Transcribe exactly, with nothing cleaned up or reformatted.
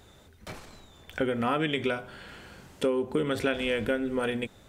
अगर ना भी निकला तो कोई मसला नहीं है, गन हमारी